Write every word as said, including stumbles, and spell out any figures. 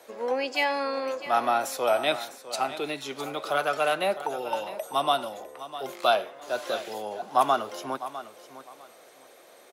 すごいじゃん。まあまあそうだね、ちゃんとね自分の体からねこうママのおっぱいだったらこうママの気持ち